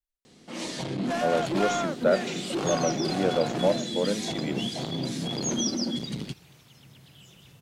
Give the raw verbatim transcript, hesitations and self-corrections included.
A les dues ciutats, la majoria dels morts foren civils.